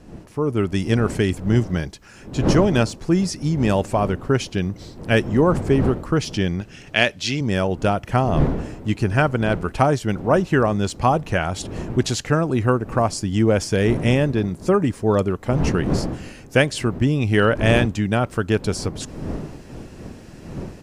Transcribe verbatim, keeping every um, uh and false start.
further the interfaith movement. To join us, please email Father Christian at yourfavoritechristian at gmail dot com. You can have an advertisement right here on this podcast, which is currently heard across the U S A and in thirty-four other countries. Thanks for being here, and do not forget to subscribe.